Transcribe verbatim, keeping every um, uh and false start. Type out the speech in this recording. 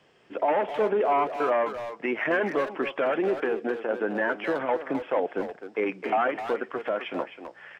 He is also the author of The Handbook for Starting a Business as a Natural Health Consultant, a Guide for the Professional.